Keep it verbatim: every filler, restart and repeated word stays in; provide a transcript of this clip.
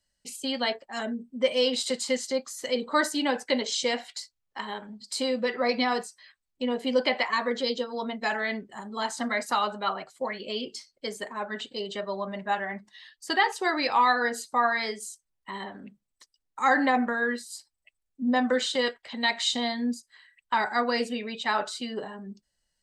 see like um, the age statistics, and of course, you know, it's going to shift um, too, but right now it's, you know, if you look at the average age of a woman veteran, um, last number I saw is about like forty-eight is the average age of a woman veteran. So that's where we are as far as um, our numbers, membership, connections, our, our ways we reach out to um,